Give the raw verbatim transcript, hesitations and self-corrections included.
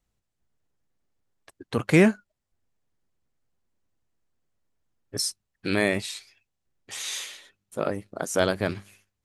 تركيا. بس. ماشي. طيب أسألك أنا.